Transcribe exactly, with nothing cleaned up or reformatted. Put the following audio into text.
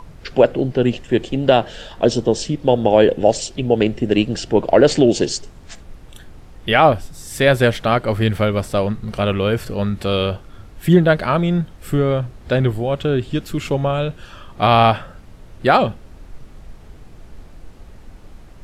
Sportunterricht für Kinder. Also da sieht man mal, was im Moment in Regensburg alles los ist. Ja, sehr, sehr stark auf jeden Fall, was da unten gerade läuft. Und äh, vielen Dank, Armin, für deine Worte hierzu schon mal. Äh, ja,